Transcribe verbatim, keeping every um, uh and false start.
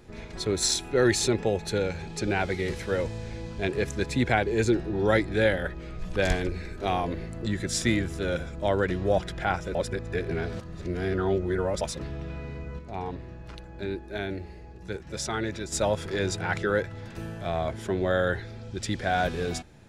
So it's very simple to, to navigate through. And if the T-pad isn't right there, then um, you could see the already walked path. Awesome. Um, and and the, the signage itself is accurate uh, from where the T-pad is.